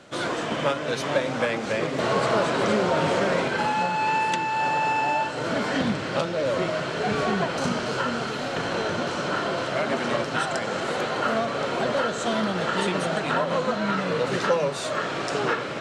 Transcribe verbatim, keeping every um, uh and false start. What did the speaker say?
That's bang, bang, bang. I don't even know if this train is. I got a sign on the table. Seems pretty long. It'll be close.